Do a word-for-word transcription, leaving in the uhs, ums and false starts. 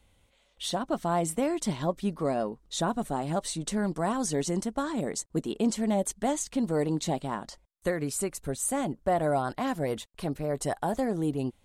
Shopify is there to help you grow. Shopify helps you turn browsers into buyers with the internet's best converting checkout. thirty-six percent better on average compared to other leading